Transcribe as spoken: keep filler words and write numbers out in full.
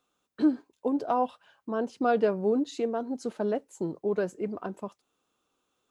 Und auch manchmal der Wunsch, jemanden zu verletzen oder es eben einfach